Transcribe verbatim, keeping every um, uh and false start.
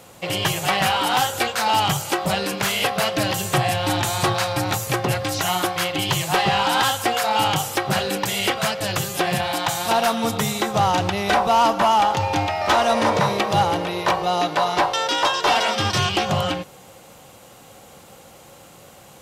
मेरी हयात का पल में बदल गया, रक्षा मेरी हयात का पल में बदल गया। करम दीवाने बाबा, करम दीवाने बाबा,